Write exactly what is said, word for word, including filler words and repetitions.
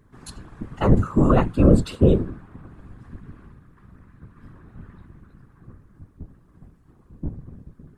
And who accused him?